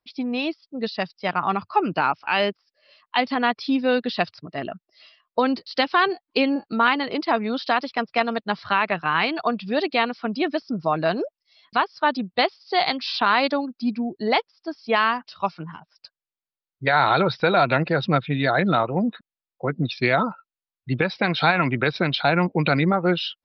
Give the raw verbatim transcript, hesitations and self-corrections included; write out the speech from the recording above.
die nächsten Geschäftsjahre auch noch kommen darf als alternative Geschäftsmodelle. Und Stefan, in meinen Interviews starte ich ganz gerne mit einer Frage rein und würde gerne von dir wissen wollen, was war die beste Entscheidung, die du letztes Jahr getroffen hast? Ja, hallo Stella, danke erstmal für die Einladung. Freut mich sehr. Die beste Entscheidung, die beste Entscheidung unternehmerisch